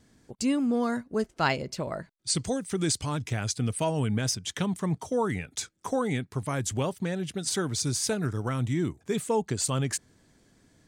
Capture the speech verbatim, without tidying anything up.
Do more with Viator. Support for this podcast and the following message come from Corient. Corient provides wealth management services centered around you. They focus on... Ex-